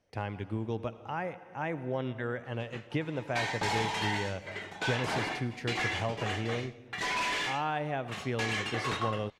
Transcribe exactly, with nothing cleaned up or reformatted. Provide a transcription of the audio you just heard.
time to Google, but I, I wonder, and I, given the fact that it is the uh, Genesis two Church of Health and Healing, I have a feeling that this is one of those